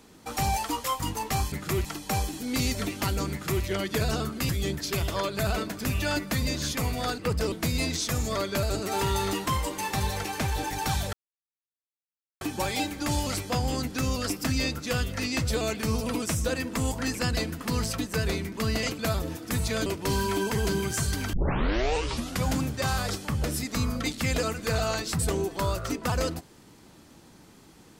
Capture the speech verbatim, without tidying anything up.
میدونی الان کجایم، میدونی چه حالم، تو جاده شمال اتوبی شمالم، با این دوست با اون دوست توی جاده جالوس، داریم بوق میزنیم کورس میزنیم با یک لا تو جاده بوس. به اون دشت رسیدیم به کلار دشت، سوقاتی برات